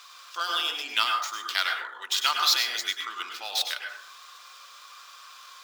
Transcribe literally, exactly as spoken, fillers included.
firmly in the not true category, which is not the same as the proven false category.